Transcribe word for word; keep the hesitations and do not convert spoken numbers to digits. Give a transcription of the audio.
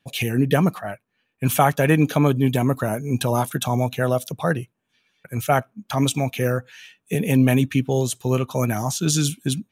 Mulcair, a New Democrat. In fact, I didn't come a New Democrat until after Tom Mulcair left the party. In fact, Thomas Mulcair, in, in many people's political analysis, is, is